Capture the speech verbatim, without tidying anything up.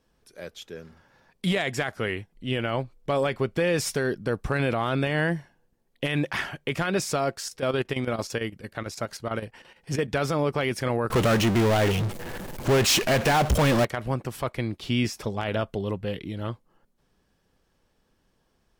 It's etched in. Yeah, exactly. You know, but like with this, they're they're printed on there, and it kind of sucks. The other thing that I'll say that kind of sucks about it is it doesn't look like it's gonna work with R G B lighting. Which at that point, like I'd want the fucking keys to light up a little bit, you know.